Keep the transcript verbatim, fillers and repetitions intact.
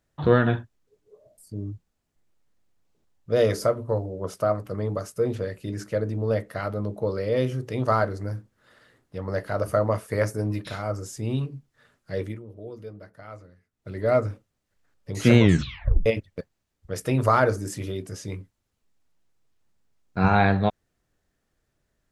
ator, né? Sim. Velho, sabe qual eu gostava também bastante, velho? Aqueles que era de molecada no colégio, tem vários, né? E a molecada faz uma festa dentro de casa, assim, aí vira um rolo dentro da casa, velho. Tá ligado? Tem um que chama Sim. Fred, velho. Mas tem vários desse jeito, assim. Ah,